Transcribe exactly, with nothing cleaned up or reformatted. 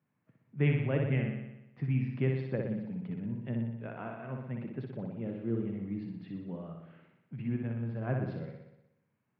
they've led him to these gifts that he's been given, and I, I don't think at this point he has really any reason to uh, view them as an adversary.